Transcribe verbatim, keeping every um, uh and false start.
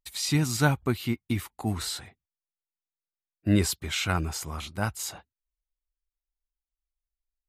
все запахи и вкусы, не спеша наслаждаться